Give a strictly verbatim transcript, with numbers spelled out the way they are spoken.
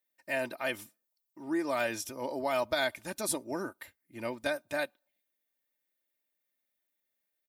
And I've realized a, a while back that doesn't work. You know, that that